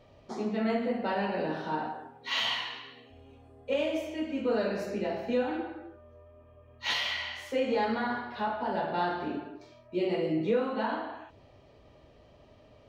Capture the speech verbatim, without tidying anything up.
Simplemente para relajar. Este tipo de respiración se llama Kapalabhati. Viene del yoga